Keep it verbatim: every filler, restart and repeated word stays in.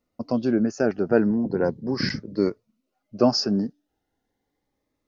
Entendu le message de Valmont de la bouche de Danceny.